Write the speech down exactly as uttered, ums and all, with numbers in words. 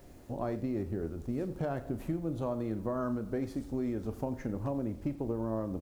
idea here that the impact of humans on the environment basically is a function of how many people there are on the